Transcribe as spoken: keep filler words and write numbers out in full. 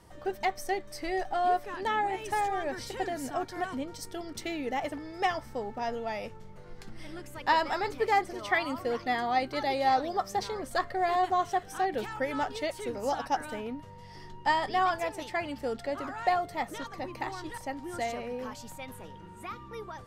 with episode two of Naruto Shippuden Ultimate Ninja Storm two. That is a mouthful, by the way. It looks like um, I'm meant to be going to the training field right now. I did a uh, warm-up session with Sakura last episode. It was pretty much it, so there's a lot of cutscene. Uh, now I'm going to the training field to go do the bell test with Kakashi Sensei. We'll show Kakashi Sensei exactly what